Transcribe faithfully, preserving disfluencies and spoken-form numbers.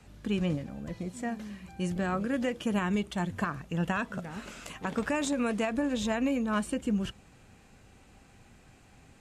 primenjena umetnica iz Beograda, keramičarka, je li tako? Da. Ako kažemo debele žene i nosati muškarci,